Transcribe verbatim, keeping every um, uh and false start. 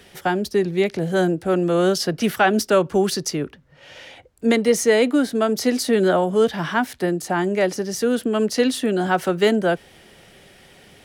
fremstille virkeligheden på en måde, så de fremstår positivt. Men det ser ikke ud, som om tilsynet overhovedet har haft den tanke. Altså det ser ud, som om tilsynet har forventet,